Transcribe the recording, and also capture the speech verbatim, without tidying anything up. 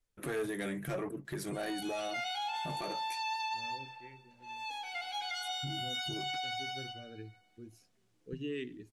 puedes llegar en carro porque es una isla aparte. Ah, ok, ya, ya. No, pues, está súper padre. Pues, oye,